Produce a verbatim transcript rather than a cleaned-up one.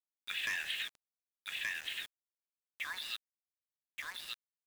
fifth, fifth, truth, truth.